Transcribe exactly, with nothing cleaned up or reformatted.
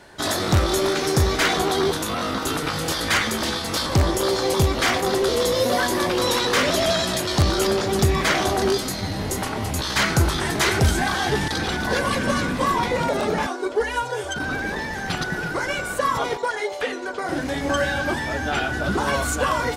Burning solid, burning thin, the burning rim.